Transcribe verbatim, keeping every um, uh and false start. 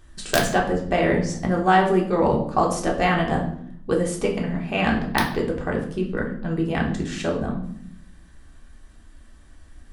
dressed up as bears, and a lively girl called Stepanida, with a stick in her hand, acted the part of keeper and began to show them.